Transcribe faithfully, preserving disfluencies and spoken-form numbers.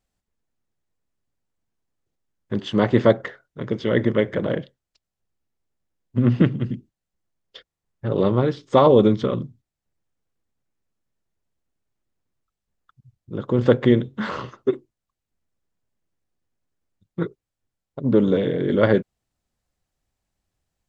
ما كنتش معاكي فك ما كنتش معاكي فك انا عارف. يلا معلش، تعوض ان شاء الله. نكون فكينا. الحمد لله الواحد.